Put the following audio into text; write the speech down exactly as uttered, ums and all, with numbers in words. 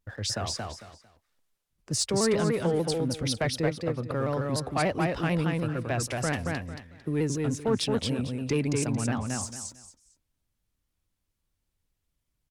herself. The story, the story unfolds from the perspective of a girl who's quietly pining, pining for her best, best friend, friend, who is, who is unfortunately, unfortunately dating, dating someone, someone else. else.